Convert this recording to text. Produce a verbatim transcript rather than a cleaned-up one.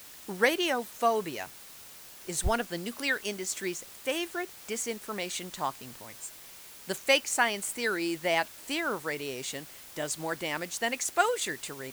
Radiophobia is one of the nuclear industry's favorite disinformation talking points. The fake science theory that fear of radiation does more damage than exposure to radiation.